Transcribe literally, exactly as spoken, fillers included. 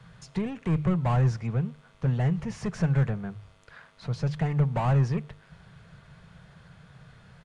Still taper bar is given. The length is six hundred millimeters. So such kind of bar is it.